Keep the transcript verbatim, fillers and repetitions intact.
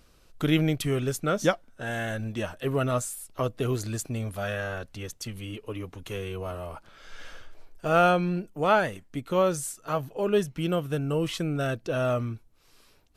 Good evening to your listeners. Yeah. And yeah, everyone else out there who's listening via D S T V, audio bouquet, whatever. Um, why? Because I've always been of the notion that um,